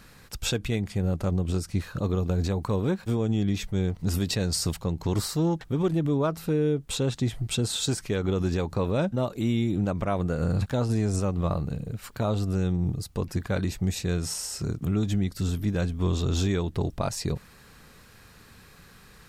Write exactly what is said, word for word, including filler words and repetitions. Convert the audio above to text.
Przepięknie na tarnobrzeskich ogrodach działkowych. Wyłoniliśmy zwycięzców konkursu. Wybór nie był łatwy, przeszliśmy przez wszystkie ogrody działkowe. No i naprawdę każdy jest zadbany. W każdym spotykaliśmy się z ludźmi, którzy widać było, że żyją tą pasją.